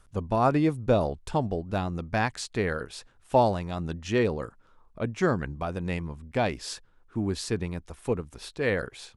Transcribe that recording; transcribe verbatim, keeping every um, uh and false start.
The body of Bell tumbled down the back stairs, falling on the jailer, a German by the name of Geiss, who was sitting at the foot of the stairs.